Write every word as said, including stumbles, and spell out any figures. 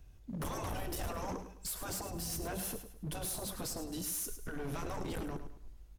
Brune rue d'Irlande, soixante-dix-neuf, deux cent soixante-dix Le Vallon-Irlot